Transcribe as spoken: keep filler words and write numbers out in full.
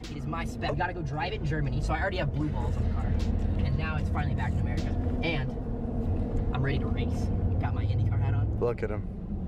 It is my spec. We gotta go drive it in Germany. So I already have blue balls on the car. And now it's finally back in America. And I'm ready to race. Got my IndyCar hat on. Look at him.